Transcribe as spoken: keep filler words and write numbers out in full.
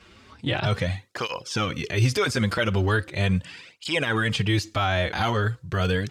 Yeah. Okay, cool. So he's doing some incredible work. And he and I were introduced by our brother